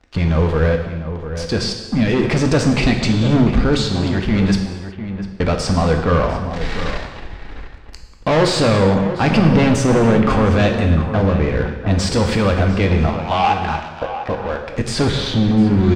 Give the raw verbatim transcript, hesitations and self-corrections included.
over it. Over it. It's just, you know, because it, it doesn't connect to you personally. You're hearing this, you're hearing this about some other girl. Also, I can dance Little Red Corvette in an elevator and still feel like I'm getting a lot out of footwork. It's so smooth